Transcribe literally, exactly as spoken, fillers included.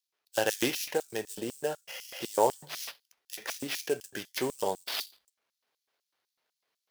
La revista Medalina igl onns exista dapi tschun onns.